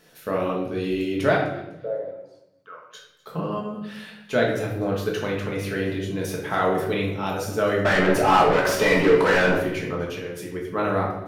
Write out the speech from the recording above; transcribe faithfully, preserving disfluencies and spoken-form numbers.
from the trap dot com. Dragons have launched the twenty twenty-three Indigenous at Power with winning artist Zoe Raymond's artwork Stand Your Ground, featuring on the jersey, with runner-up